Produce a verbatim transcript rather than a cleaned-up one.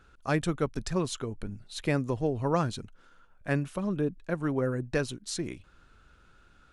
I took up the telescope and scanned the whole horizon, and found it everywhere a desert sea.